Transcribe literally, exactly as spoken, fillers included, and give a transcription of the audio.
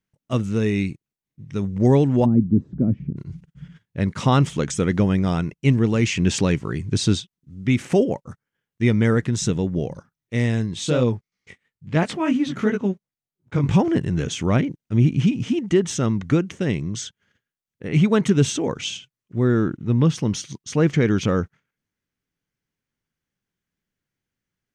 of the the worldwide discussion and conflicts that are going on in relation to slavery. This is before the American Civil War. And so that's why he's a critical component in this, right? I mean, he he did some good things. He went to the source where the Muslim slave traders are